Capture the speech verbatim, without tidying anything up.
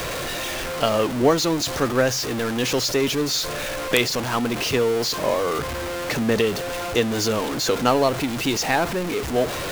Uh, war zones progress in their initial stages based on how many kills are committed in the zone. So if not a lot of PvP is happening, it won't